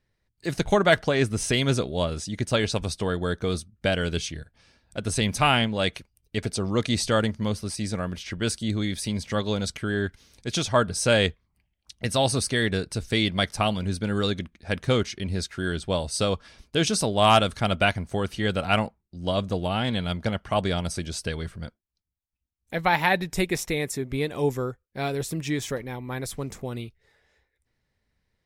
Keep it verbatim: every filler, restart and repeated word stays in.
If the quarterback play is the same as it was, you could tell yourself a story where it goes better this year. At the same time, like, if it's a rookie starting for most of the season or Mitch Trubisky, who we've seen struggle in his career, it's just hard to say. It's also scary to, to fade Mike Tomlin, who's been a really good head coach in his career as well. So there's just a lot of kind of back and forth here that I don't love the line, and I'm going to probably honestly just stay away from it. If I had to take a stance, it would be an over. Uh, there's some juice right now, minus one twenty.